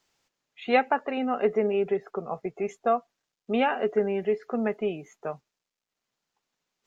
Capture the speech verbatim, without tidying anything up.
Ŝia patrino edziniĝis kun oficisto, mia edziniĝis kun metiisto.